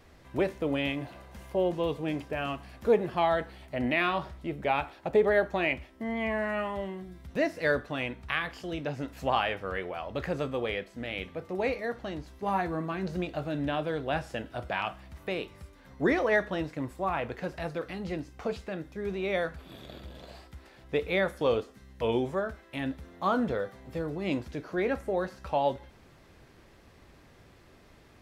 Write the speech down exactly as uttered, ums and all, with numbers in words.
with the wing. Fold those wings down good and hard, and now you've got a paper airplane. This airplane actually doesn't fly very well because of the way it's made, but the way airplanes fly reminds me of another lesson about faith. Real airplanes can fly because as their engines push them through the air, the air flows over and under their wings to create a force called